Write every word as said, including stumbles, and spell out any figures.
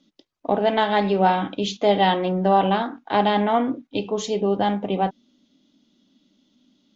Ordenagailua ixtera nindoala, hara non ikusi dudan pribatutasun.